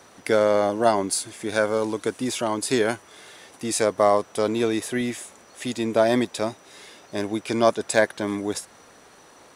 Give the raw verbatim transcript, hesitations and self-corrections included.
uh, rounds. If you have a look at these rounds here, these are about uh, nearly three feet in diameter, and we cannot attack them with